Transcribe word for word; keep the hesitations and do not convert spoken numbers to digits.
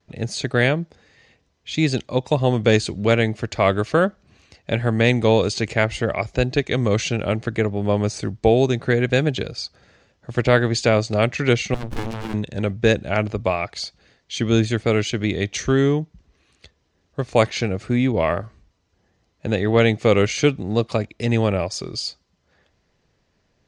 Instagram. She's an Oklahoma-based wedding photographer, and her main goal is to capture authentic emotion and unforgettable moments through bold and creative images. Her photography style is non-traditional and a bit out of the box. She believes your photos should be a true reflection of who you are, and that your wedding photos shouldn't look like anyone else's.